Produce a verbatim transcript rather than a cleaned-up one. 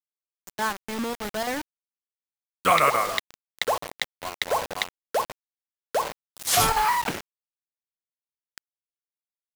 Got him over there? Da da da da.